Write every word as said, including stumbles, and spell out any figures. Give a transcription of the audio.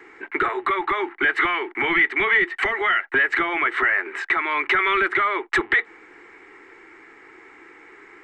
Go, go, go. Let's go. Move it, move it. Forward. Let's go, my friends. Come on, come on, let's go. To big...